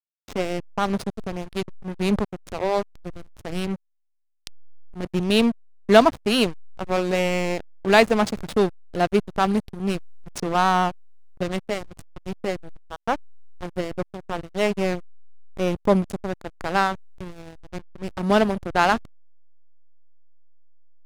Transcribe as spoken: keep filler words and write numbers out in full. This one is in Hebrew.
שפעם נוספת אני אגיד, מביאים פה תוצאות ונמצאים מדהימים, לא מפתיעים, אבל אולי זה מה שחשוב, להביא את אותם נתונים בצורה באמת מצפונית ומתחת. אז דוקטור טלי רגב, פה מבית הספר לכלכלה, המון המון תודה לך.